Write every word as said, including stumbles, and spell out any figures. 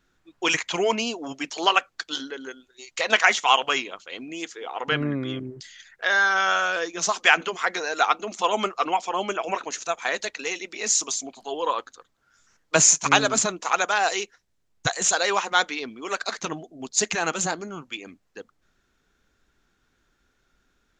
الكتروني وبيطلع لك كانك عايش في عربيه، فاهمني، في عربيه من البي آه يا صاحبي. عندهم حاجه، عندهم فرامل، انواع فرامل عمرك ما شفتها في حياتك، اللي هي الاي بي اس بس متطوره اكتر. بس تعالى مثلا، تعالى بقى ايه، اسال اي واحد معاه بي ام يقول لك اكتر موتوسيكل انا بزهق منه البي ام ده.